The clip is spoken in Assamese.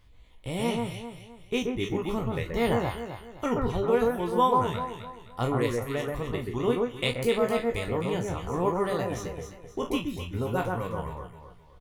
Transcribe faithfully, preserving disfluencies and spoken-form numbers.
এই টেবুলখন লেতেৰা আৰু ভালদৰে সজোৱাও নাই আৰু ৰেষ্টুৰেণ্টখন দেখিবলৈ একেবাৰে পেলনীয়া জাবৰৰ দৰে লাগিছে। অতি ঘিণ লগা ধৰণৰ।